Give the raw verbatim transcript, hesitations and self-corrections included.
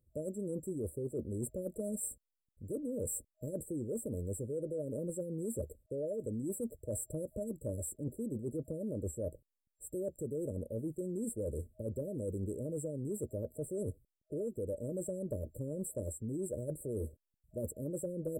Badging into your favorite news podcasts? Good news! Ad-free listening is available on Amazon Music. There are the music plus top podcasts included with your Prime membership. Stay up to date on everything newsworthy by downloading the Amazon Music app for free. Or go to amazon dot com slash news ad free. That's amazon dot